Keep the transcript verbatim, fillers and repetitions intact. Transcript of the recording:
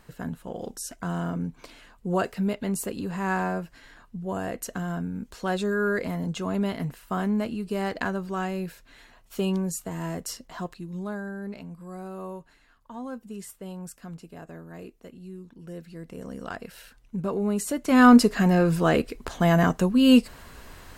unfolds, um, what commitments that you have, what um, pleasure and enjoyment and fun that you get out of life, things that help you learn and grow. All of these things come together, right? That you live your daily life. But when we sit down to kind of like plan out the week,